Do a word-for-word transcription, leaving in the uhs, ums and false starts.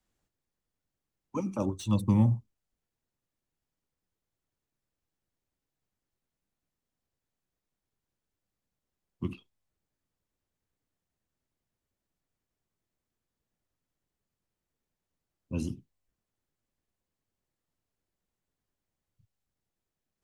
Ouais, ta routine en ce moment? Ok. Vas-y.